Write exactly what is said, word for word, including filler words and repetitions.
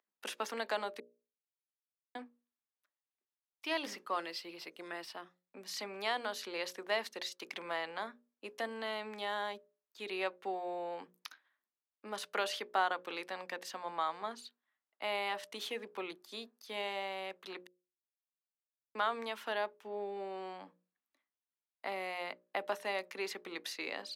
Προσπαθώ να κάνω ό,τι... Τι άλλες εικόνες είχες εκεί μέσα? Σε μια νοσηλεία, στη δεύτερη συγκεκριμένα, ήταν μια κυρία που μας πρόσχε πάρα πολύ, ήταν κάτι σαν μαμά μας. Ε, αυτή είχε διπολική και επιληπτική. Θυμάμαι μια φορά που ε, έπαθε κρίση επιληψίας